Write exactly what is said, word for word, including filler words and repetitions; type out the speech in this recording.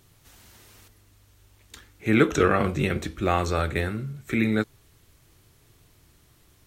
He looked around the empty plaza again, feeling less